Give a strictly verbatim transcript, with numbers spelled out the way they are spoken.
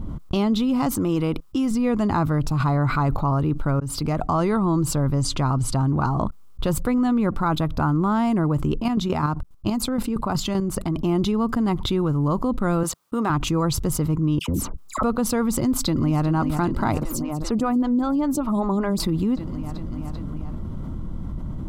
Angie has made it easier than ever to hire high-quality pros to get all your home service jobs done well. Just bring them your project online or with the Angie app, answer a few questions, and Angie will connect you with local pros who match your specific needs. Book a service instantly at an upfront price. So join the millions of homeowners who use